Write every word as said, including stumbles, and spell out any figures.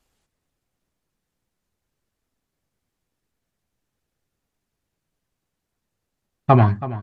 طبعا طبعا.